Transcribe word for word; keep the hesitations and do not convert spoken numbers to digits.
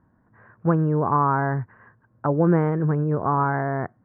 when you are a woman, when you are